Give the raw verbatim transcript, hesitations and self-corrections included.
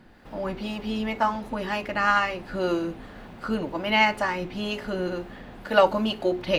โอ้ยพี่พี่ไม่ต้องคุยให้ก็ได้คือคือหนูก็ไม่แน่ใจพี่คือคือเราก็มีกรุ๊ปเท